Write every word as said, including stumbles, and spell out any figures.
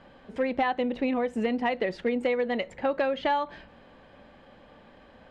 Three path in between horses in tight. There's Screensaver, then it's Coco Shell.